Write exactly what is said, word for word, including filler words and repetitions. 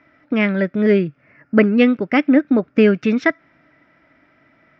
ngàn lượt người, bệnh nhân của các nước mục tiêu chính sách.